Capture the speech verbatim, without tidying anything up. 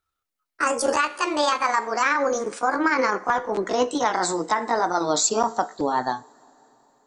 El jurat també ha d'elaborar un informe en el qual concreti el resultat de l'avaluació efectuada.